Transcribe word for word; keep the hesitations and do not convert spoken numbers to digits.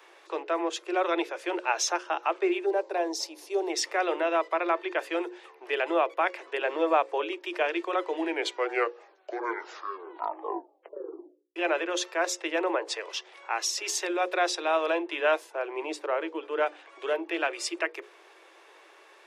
Contamos que la organización Asaja ha pedido una transición escalonada para la aplicación de la nueva P A C, de la nueva Política Agrícola Común en España, con el fin de ganaderos castellano-manchegos. Así se lo ha trasladado la entidad al ministro de Agricultura durante la visita que